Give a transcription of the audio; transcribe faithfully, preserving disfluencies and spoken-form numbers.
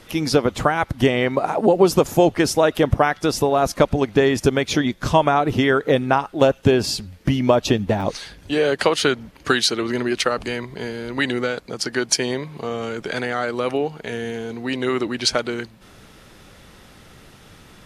Kings of a trap game. What was the focus like in practice the last couple of days to make sure you come out here and not let this be much in doubt? Yeah, Coach had preached that it was going to be a trap game, and we knew that. That's a good team uh, at the N A I A level, and we knew that we just had to